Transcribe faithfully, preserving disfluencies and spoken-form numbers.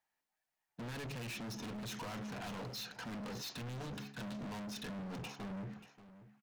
The medications that are prescribed for adults come in both stimulant and non-stimulant form.